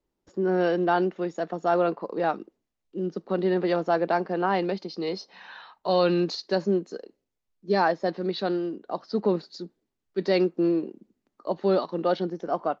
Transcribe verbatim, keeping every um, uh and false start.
ein Land, wo ich es einfach sage, oder ja, ein Subkontinent, wo ich auch sage, danke, nein, möchte ich nicht. Und das sind, ja, ist halt für mich schon auch Zukunftsbedenken, obwohl auch in Deutschland sieht das auch gerade